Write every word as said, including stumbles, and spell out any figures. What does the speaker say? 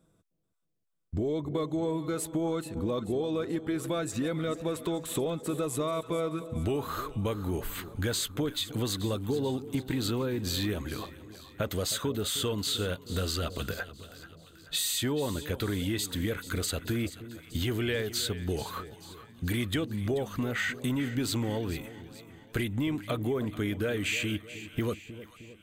Бог богов Господь, глагола и призвать землю от восток солнца до запад. Бог богов Господь возглаголал и призывает землю от восхода солнца до запада. С Сиона, который есть верх красоты, является Бог. Грядет Бог наш, и не в безмолвии. Пред Ним огонь поедающий, и вот